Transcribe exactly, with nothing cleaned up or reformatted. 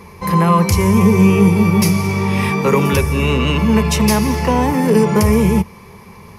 ขณะเจรมลึกนึกชน้ำกายใบ